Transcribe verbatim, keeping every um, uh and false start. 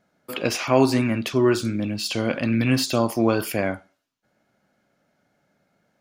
He served as Housing and Tourism Minister and Minister of Welfare.